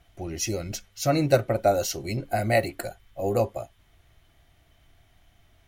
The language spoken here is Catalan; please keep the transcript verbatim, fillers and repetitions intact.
posicions són interpretades sovint a Amèrica, Europa.